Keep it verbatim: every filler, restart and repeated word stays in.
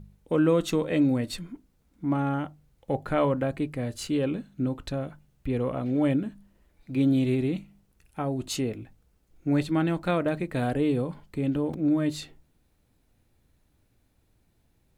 olocho e ng'wech ma okawo dakika achiel nukta piero ang'wen gi nyiriri auchiel. Ng'wech mane okawo dakika ariyo kendo ng'wech